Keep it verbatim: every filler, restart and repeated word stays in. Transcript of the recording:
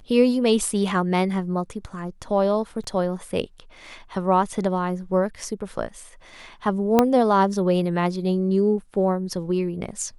Here you may see how men have multiplied toil for toil's sake, have wrought to devise work superfluous, have worn their lives away in imagining new forms of weariness.